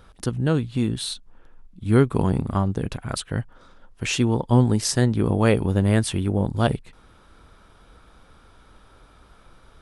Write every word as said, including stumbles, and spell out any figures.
It's of no use you're going on there to ask her, for she will only send you away with an answer you won't like.